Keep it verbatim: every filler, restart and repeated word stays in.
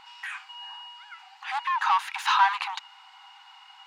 Whooping cough is highly contagious.